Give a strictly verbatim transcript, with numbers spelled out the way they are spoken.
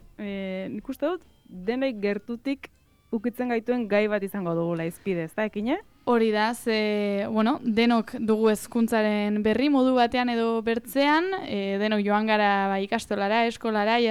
E, nik uste dut, denek gertutik ukitzen gaituen gai bat izango dugula izpide, ez da, Ekine? Hori da, ze, bueno, denok dugu hezkuntzaren berri modu batean edo bertzean, e, denok joan gara ba, ikastolara, eskolara,